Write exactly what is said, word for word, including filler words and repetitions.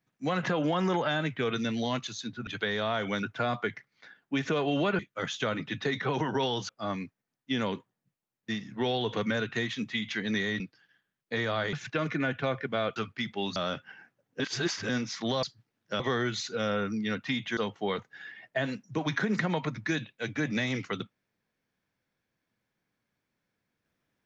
want to tell one little anecdote and then launch us into the A I when the topic. We thought, well, what if are starting to take over roles? Um, you know, the role of a meditation teacher in the A I. Duncan and I talk about the people's uh, assistants, lovers, uh, you know, teachers, so forth, and but we couldn't come up with a good a good name for the